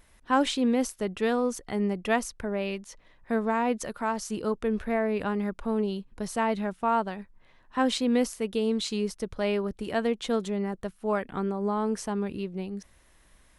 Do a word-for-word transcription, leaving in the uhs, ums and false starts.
How she missed the drills and the dress parades, her rides across the open prairie on her pony beside her father. How she missed the games she used to play with the other children at the fort on the long summer evenings.